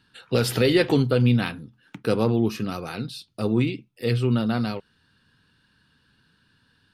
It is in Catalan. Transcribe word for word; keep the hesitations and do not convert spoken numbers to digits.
L'estrella contaminant que va evolucionar abans, avui és una nana.